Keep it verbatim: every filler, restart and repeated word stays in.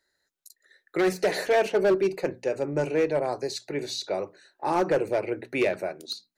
Gwnaeth dechrau'r Rhyfel Byd Cyntaf ymyrryd ar addysg brifysgol a gyrfa rygbi Evans.